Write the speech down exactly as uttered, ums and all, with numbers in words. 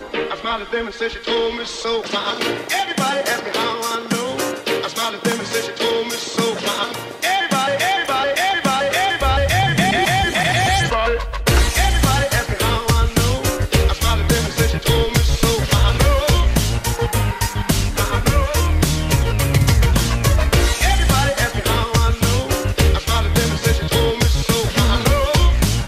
I smiled at them and said she told me so. Everybody asked me how I know. I smiled at them and said she told me so. Everybody, everybody, everybody, everybody, everybody, everybody, everybody asked me how I know. I smiled at them and said she told me so. I know, I know. Everybody asked me how I know. I smiled at them and said she told me so. I know.